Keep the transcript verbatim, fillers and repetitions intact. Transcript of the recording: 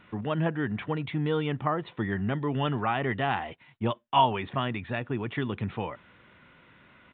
For one hundred twenty-two million parts for your number one ride or die, you'll always find exactly what you're looking for.